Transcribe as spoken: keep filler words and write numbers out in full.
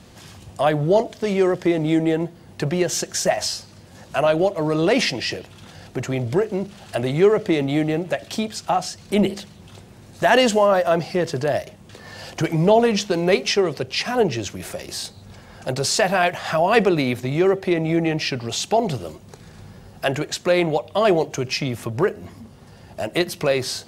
I want the European Union to be a success, and I want a relationship between Britain and the European Union that keeps us in it. That is why I'm here today, to acknowledge the nature of the challenges we face and to set out how I believe the European Union should respond to them, and to explain what I want to achieve for Britain and its place